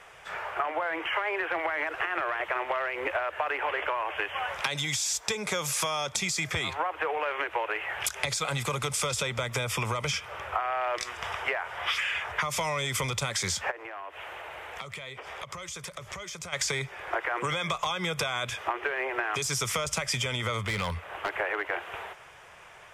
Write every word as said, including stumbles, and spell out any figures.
I'm wearing trainers, I'm wearing an anorak, and I'm wearing uh, Buddy Holly glasses. And you stink of uh, T C P? I've rubbed it all over my body. Excellent. And you've got a good first aid bag there full of rubbish? Um, yeah. How far are you from the taxis? Ten yards. Okay, approach the, t approach the taxi. Okay, I'm Remember, I'm your dad. I'm doing it now. This is the first taxi journey you've ever been on. Okay, here we go.